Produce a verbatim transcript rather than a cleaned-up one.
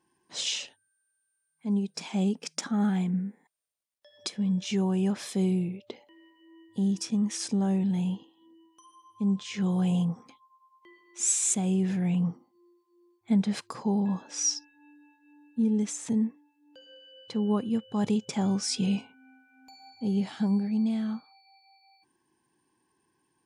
Shh. And you take time to enjoy your food, eating slowly, enjoying, savoring, and of course, you listen to what your body tells you. Are you hungry now?